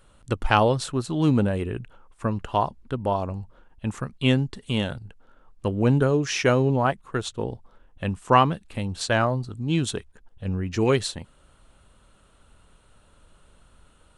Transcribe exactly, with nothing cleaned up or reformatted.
The palace was illuminated from top to bottom and from end to end. The windows shone like crystal, and from it came sounds of music and rejoicing.